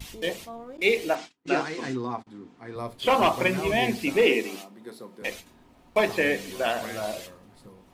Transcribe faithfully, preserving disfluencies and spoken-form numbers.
e la, la yeah, I, I love to, I love to sono apprendimenti veri. Uh, eh, poi c'è la, la